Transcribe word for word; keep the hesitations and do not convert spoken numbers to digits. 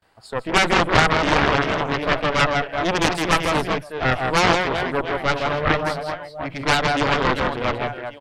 So if you guys are family, even if you uh, flow, if you go professional, you can grab the other